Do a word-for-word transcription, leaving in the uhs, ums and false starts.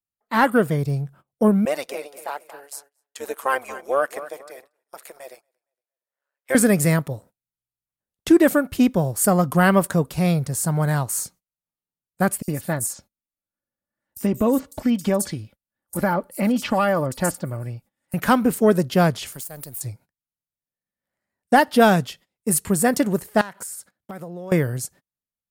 aggravating, or mitigating factors to the crime you were convicted of committing. Here's an example. Two different people sell a gram of cocaine to someone else. That's the offense. They both plead guilty without any trial or testimony and come before the judge for sentencing. That judge is presented with facts by the lawyers